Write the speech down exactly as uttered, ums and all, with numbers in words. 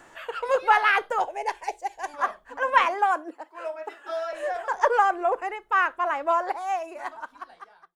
มึงบาลานซ์ตัวไม่ได้ใช่ไหมแล้วแหวนหล่นกูลงไปที่เอ้ยหล่นลงไปในปากปลาไหลบอลเล่